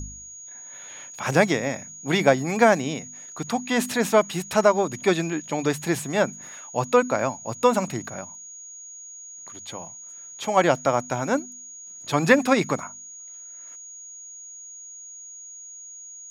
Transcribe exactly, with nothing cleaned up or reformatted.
만약에 우리가 인간이 그 토끼의 스트레스와 비슷하다고 느껴질 정도의 스트레스면 어떨까요? 어떤 상태일까요? 그렇죠. 총알이 왔다 갔다 하는 전쟁터에 있거나